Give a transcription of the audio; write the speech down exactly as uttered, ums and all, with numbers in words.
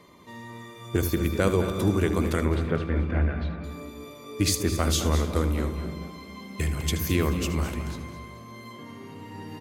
Precipitado octubre contra nuestras ventanas, diste paso al otoño y anocheció los mares.